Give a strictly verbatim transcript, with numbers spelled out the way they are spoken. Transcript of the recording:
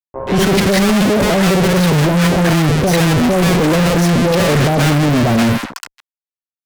Successivamente Hendrickson e Bianca iniziarono il solito lotta e W. Windham.